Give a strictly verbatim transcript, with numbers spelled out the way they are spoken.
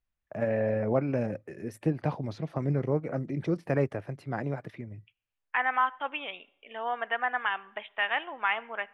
آه ولا ستيل تاخد مصروفها من الراجل؟ أم- انت قلت ثلاثة، فانت مع انهي واحدة فيهم يعني؟ انا مع الطبيعي، اللي هو ما دام انا مع بشتغل ومعايا مرتب